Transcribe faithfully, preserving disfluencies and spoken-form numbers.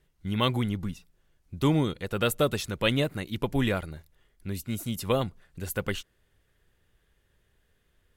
Не могу не быть. Думаю, это достаточно понятно и популярно, но снять вам достаточно...